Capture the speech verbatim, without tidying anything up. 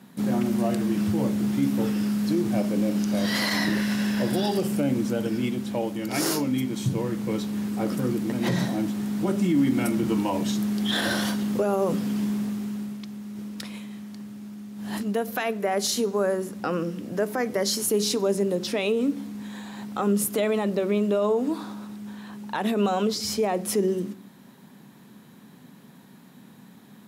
Down and write a report. The people do have an impact on you. Of all the things that Anita told you, and I know Anita's story because I've heard it many times, what do you remember the most? Well, the fact that she was, um, the fact that she said she was in the train, um, staring at the window at her mom. She had to